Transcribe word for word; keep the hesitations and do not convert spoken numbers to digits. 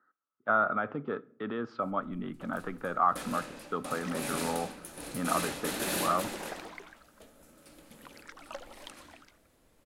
Uh, and I think it, it is somewhat unique, and I think that auction markets still play a major role in other states as well.